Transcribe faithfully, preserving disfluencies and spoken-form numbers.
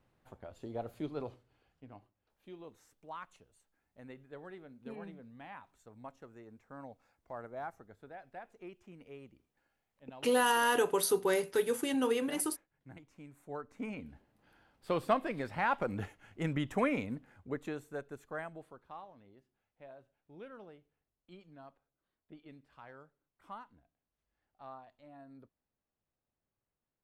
Africa. So you got a few little, you know, few little splotches. And they, there weren't even there mm. weren't even maps of much of the internal part of Africa. So that that's eighteen eighty. And claro, por supuesto. Yo fui en noviembre de esos nineteen fourteen. So something has happened in between, which is that the scramble for colonies has literally eaten up the entire continent. Uh, and